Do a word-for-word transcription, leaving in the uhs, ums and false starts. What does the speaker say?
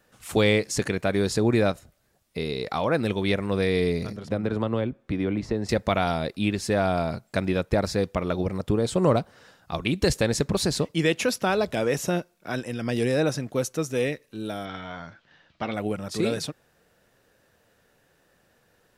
fue secretario de Seguridad. Eh, ahora en el gobierno de Andrés, de Andrés Manuel, pidió licencia para irse a candidatearse para la gubernatura de Sonora. Ahorita está en ese proceso. Y de hecho está a la cabeza en la mayoría de las encuestas de la para la gubernatura sí. de Sonora.